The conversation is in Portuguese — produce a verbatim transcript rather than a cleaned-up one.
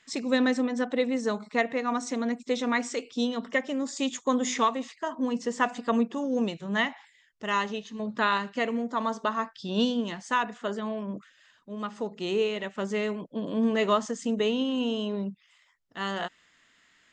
consigo ver mais ou menos a previsão, que eu quero pegar uma semana que esteja mais sequinha, porque aqui no sítio, quando chove, fica ruim, você sabe, fica muito úmido, né? Pra gente montar, quero montar umas barraquinhas, sabe? Fazer um, uma fogueira, fazer um, um um negócio assim bem